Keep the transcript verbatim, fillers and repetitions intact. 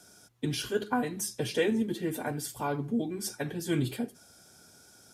In Schritt eins erstellen Sie mit Hilfe eines Fragebogens ein Persönlichkeitsprofil.